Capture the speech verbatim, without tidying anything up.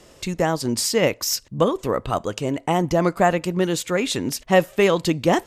two thousand six. Both Republican and Democratic administrations have failed to get